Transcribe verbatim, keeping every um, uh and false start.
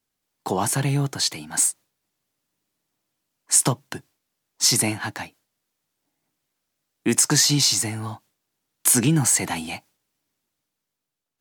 壊されようとしています。ストップ、自然破壊。美しい自然を次の世代へ。